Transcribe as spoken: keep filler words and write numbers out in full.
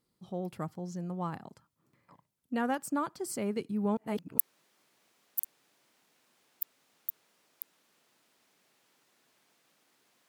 whole truffles in the wild. Now, that's not to say that you won't...